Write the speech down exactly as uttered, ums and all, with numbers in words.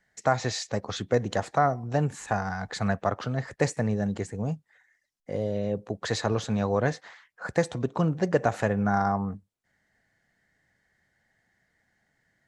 στάσεις στα είκοσι πέντε και αυτά δεν θα ξαναυπάρξουν. Χτες ήταν η ιδανική στιγμή ε, που ξεσαλώσαν οι αγορές. Χτες το bitcoin δεν κατάφερε να,